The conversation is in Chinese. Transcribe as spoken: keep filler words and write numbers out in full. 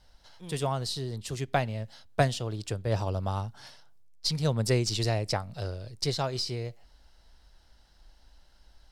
嗯、最重要的是你出去拜年伴手礼准备好了吗？今天我们这一集就在讲呃介绍一些